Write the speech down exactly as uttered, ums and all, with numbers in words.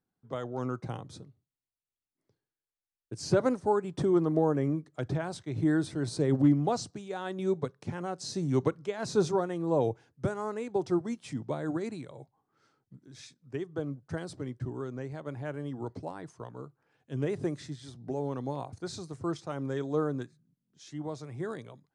by Werner Thompson. At seven forty-two in the morning, Itasca hears her say, "We must be on you, but cannot see you. But gas is running low. Been unable to reach you by radio." They've been transmitting to her, and they haven't had any reply from her, and they think she's just blowing them off. This is the first time they learn that she wasn't hearing them.